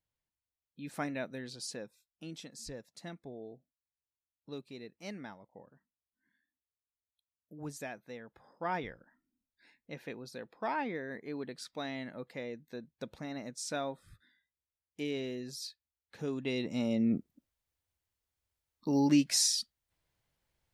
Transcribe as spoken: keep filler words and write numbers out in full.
you find out there's a Sith, ancient Sith temple located in Malachor. Was that there prior? If it was there prior, it would explain, okay, the, the planet itself is coded in leaks